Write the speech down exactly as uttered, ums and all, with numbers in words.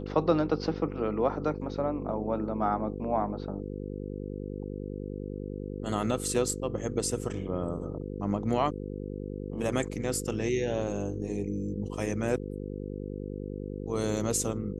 بتفضل ان انت تسافر لوحدك مثلا او ولا مع مجموعة مثلا؟ انا عن نفسي يا اسطى بحب اسافر آه، مع مجموعه من مم. الاماكن يا اسطى اللي هي المخيمات، ومثلا